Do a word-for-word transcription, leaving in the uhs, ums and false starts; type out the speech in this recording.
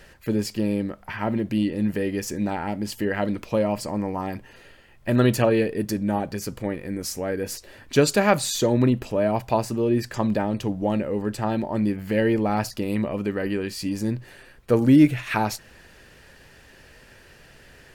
for this game, having to be in Vegas in that atmosphere, having the playoffs on the line. And let me tell you, it did not disappoint in the slightest. Just to have so many playoff possibilities come down to one overtime on the very last game of the regular season, the league has